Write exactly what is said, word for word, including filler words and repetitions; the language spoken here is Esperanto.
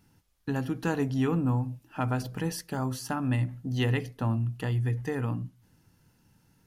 La tuta regiono havas preskaŭ same dialekton kaj veteron.